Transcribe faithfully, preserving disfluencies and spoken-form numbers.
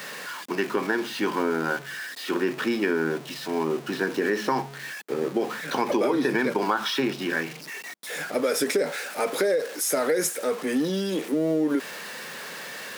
on est quand même sur, euh, sur des prix euh, qui sont euh, plus intéressants. Euh, bon, trente euros, ah bah oui, c'est même bon marché, je dirais. Ah bah c'est clair. Après, ça reste un pays où le